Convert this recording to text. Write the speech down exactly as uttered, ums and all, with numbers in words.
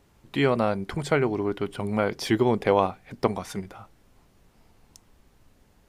뛰어난 통찰력으로 그래도 정말 즐거운 대화했던 것 같습니다.